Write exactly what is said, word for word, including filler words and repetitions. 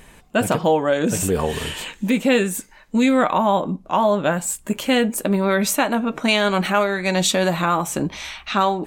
That's that a could, whole rose. That can be a whole rose. Because we were all, all of us, the kids, I mean, we were setting up a plan on how we were going to show the house and how